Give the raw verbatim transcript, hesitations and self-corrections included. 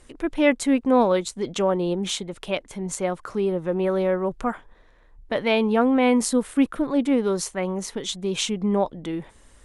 prepared to acknowledge that John Ames should have kept himself clear of Amelia Roper. But then young men so frequently do those things which they should not do.